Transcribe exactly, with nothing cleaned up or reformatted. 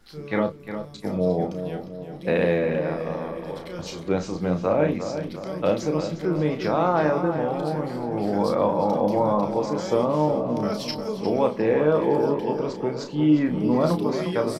Quero, quero, como é, essas doenças mentais, antes eram simplesmente, ah, é o demônio, é uma possessão, ou até outras coisas que não eram classificadas